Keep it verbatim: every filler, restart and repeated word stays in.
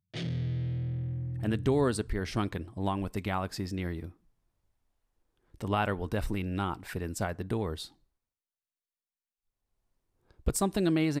And the doors appear shrunken along with the galaxies near you. The latter will definitely not fit inside the doors. But something amazing